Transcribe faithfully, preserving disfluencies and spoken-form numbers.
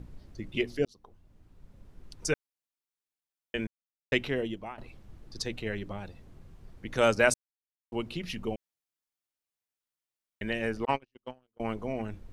to get physical, to and take care of your body, to take care of your body, because that's what keeps you going. And as long as you're going, going, going,